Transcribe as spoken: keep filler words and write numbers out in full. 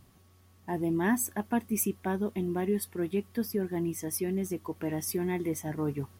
Además, ha participado en varios proyectos y organizaciones de cooperación al desarrollo.